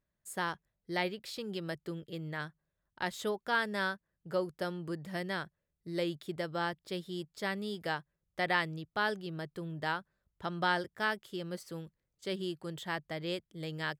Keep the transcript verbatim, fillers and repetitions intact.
ꯂꯥꯏꯔꯤꯛꯁꯤꯡꯒꯤ ꯃꯇꯨꯡ ꯏꯟꯅ ꯑꯁꯣꯀꯥꯅ ꯒꯧꯇꯝ ꯕꯨꯗꯙꯅ ꯂꯩꯈꯤꯗꯕ ꯆꯍꯤ ꯆꯅꯤꯒ ꯇꯔꯥꯅꯤꯄꯥꯜꯒꯤ ꯃꯇꯨꯡꯗ ꯐꯝꯕꯥꯜ ꯀꯥꯈꯤ ꯑꯃꯁꯨꯡ ꯆꯍꯤ ꯀꯨꯟꯊ꯭ꯔꯥꯇꯔꯦꯠ ꯂꯩꯉꯥꯛꯈꯤ꯫